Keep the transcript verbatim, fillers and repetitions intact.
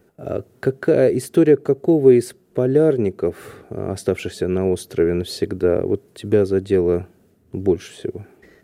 Какая история какого из полярников, оставшихся на острове навсегда, вот тебя задела больше всего?